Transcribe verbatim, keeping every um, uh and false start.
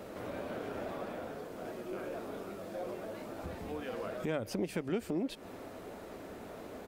Ja, ziemlich verblüffend.